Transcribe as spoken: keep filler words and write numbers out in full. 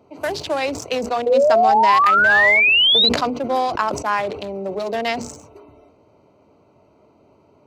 My first choice is going to be someone that I know will be comfortable outside in the wilderness.